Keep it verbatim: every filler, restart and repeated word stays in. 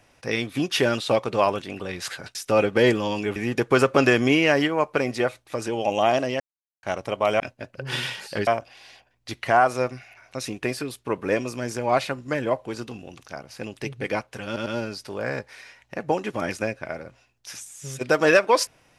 Tem vinte anos só que eu dou aula de inglês, cara. História bem longa. E depois da pandemia, aí eu aprendi a fazer o online, aí, cara, trabalhar eu já de casa, assim, tem seus problemas, mas eu acho a melhor coisa do mundo, cara. Você não tem que Uhum, pegar trânsito, é, é bom demais, né, cara? Você uhum. deve, deve gostar.